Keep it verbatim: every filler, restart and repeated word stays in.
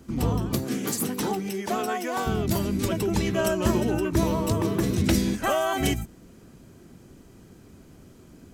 Es la comida la llaman, la comida la adornan.